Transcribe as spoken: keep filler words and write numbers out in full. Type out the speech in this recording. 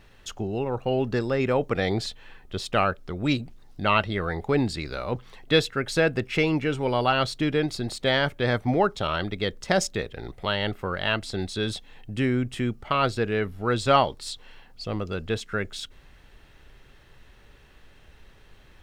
school or hold delayed openings to start the week. Not here in Quincy, though. District said the changes will allow students and staff to have more time to get tested and plan for absences due to positive results. Some of the district's